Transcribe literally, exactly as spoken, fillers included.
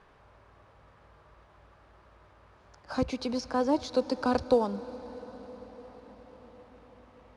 Хочу тебе сказать, что ты картон.